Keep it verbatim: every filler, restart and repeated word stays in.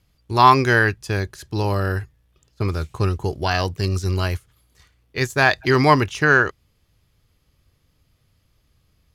longer to explore some of the quote unquote wild things in life is that you're more mature